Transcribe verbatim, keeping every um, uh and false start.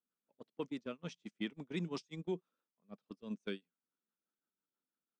o odpowiedzialności firm, greenwashingu, o nadchodzącej